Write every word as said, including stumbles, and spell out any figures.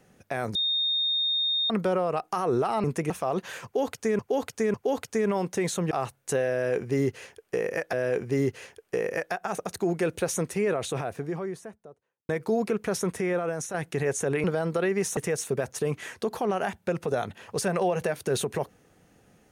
and beröra alla integrationsfall och det och det och det är någonting som gör att eh, vi eh, vi eh, att, att Google presenterar så här, för vi har ju sett att när Google presenterar en säkerhets- eller användare i visshetsförbättring, då kollar Apple på den och sen året efter så plockar